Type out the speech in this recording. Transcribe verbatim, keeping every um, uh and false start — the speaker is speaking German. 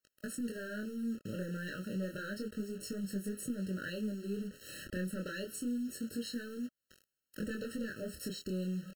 Massengraben oder mal auch in der Warteposition zu sitzen und dem eigenen Leben beim Vorbeiziehen zuzuschauen und dann doch wieder aufzustehen